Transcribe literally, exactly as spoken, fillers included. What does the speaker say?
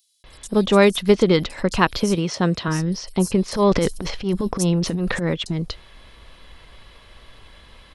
Little George visited her captivity sometimes and consoled it with feeble gleams of encouragement.